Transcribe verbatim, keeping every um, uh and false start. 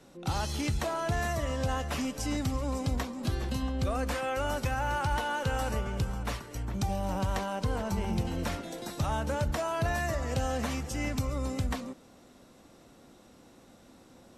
आखि तले लाखिची मु गजल गारे गारे पाद तले रहिची मु।